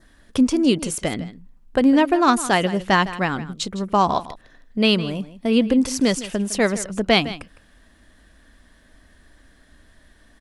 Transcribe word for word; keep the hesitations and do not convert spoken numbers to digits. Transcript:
continued to spin, but he never lost sight of the fact round which it revolved, namely, that he had been dismissed from the service of the bank.